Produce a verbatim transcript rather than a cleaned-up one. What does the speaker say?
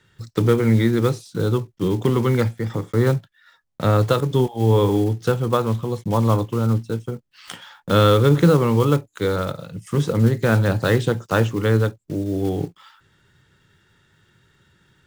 الطبية بالإنجليزي بس يا دوب كله بينجح فيه حرفيا. آه، تاخده وتسافر بعد ما تخلص المعادلة على طول يعني وتسافر. آه، غير كده أنا بقول لك آه، فلوس أمريكا يعني هتعيشك وتعيش ولادك و...